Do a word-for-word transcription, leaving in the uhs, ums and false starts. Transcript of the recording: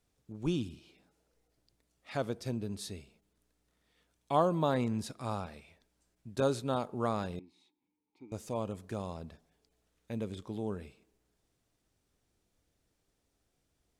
We have a tendency. Our mind's eye does not rise to the thought of God and of His glory.